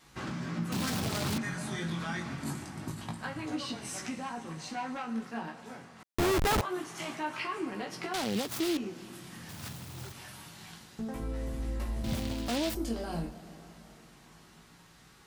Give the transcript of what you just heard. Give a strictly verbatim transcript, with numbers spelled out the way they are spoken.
I think we should skedaddle. Shall I run with that? We don't want them to take our camera. Let's go. Let's leave. I wasn't alone.